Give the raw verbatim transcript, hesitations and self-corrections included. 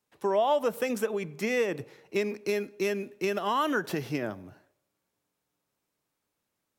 for all the things that we did in, in, in, in honor to him.